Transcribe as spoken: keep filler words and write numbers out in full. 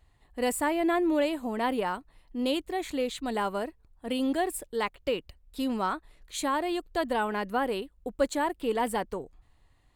रसायनांमुळे होणाऱ्या नेत्रश्लेष्मलावर ringers lactate किंवा क्षारयुक्त द्रावणाद्वारे उपचार केला जातो.